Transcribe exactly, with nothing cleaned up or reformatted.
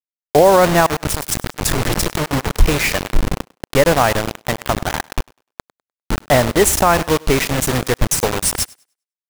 Aura now wants us to go into a particular location, get an item, and come back. And this time the location is in a different solar system.